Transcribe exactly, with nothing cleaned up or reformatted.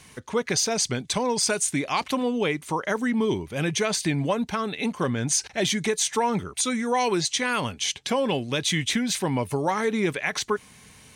A quick assessment, Tonal sets the optimal weight for every move and adjusts in one-pound increments as you get stronger, so you're always challenged. Tonal lets you choose from a variety of expert...